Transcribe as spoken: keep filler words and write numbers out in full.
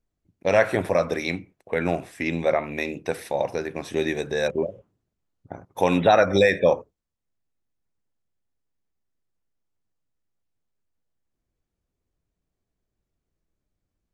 Requiem for a Dream, quello è un film veramente forte, ti consiglio di vederlo. Eh, Con Jared Leto.